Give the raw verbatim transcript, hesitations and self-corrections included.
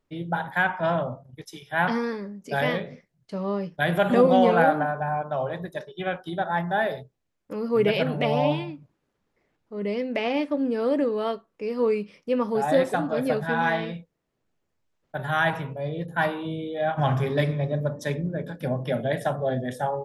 cái bạn khác cơ, cái chị khác. À, chị khác. Đấy. Trời ơi, đấy Vân Hùng đâu Ngô là nhớ. là là nổi lên từ trận ký ký bạc Anh đấy. Ôi, hồi Mình đấy biết Vân em Hùng bé. Ngô. Hồi đấy em bé không nhớ được. Cái hồi nhưng mà hồi xưa Đấy xong cũng có rồi nhiều phần phim hay. hai, phần hai thì mới thay Hoàng Thùy Linh là nhân vật chính rồi các kiểu các kiểu đấy, xong rồi về sau